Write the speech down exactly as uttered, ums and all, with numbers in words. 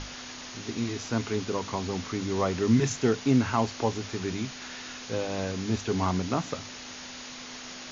sempre inte ha som preview writer, Mister In-House Positivity, uh, Mister Mohammed Nasser.